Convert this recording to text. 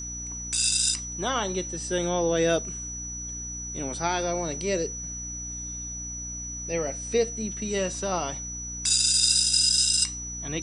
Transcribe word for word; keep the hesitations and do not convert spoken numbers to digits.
Now I can get this thing all the way up, you know, as high as I want to get it. They were at fifty P S I.